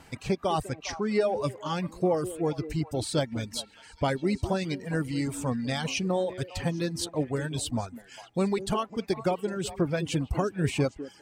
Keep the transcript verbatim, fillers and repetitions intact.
and kick off a trio of Encore for the People segments by replaying an interview from National Attendance Awareness Month, when we talked with the Governor's Prevention Partnership